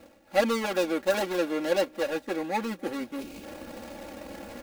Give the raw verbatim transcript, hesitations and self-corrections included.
ಹನಿಯೊಡೆದು ಕೆಳಗಿಳಿದು ನೆಲಕ್ಕೆ ಹಸಿರು ಮೂಡಿತು ಹೀಗೆ.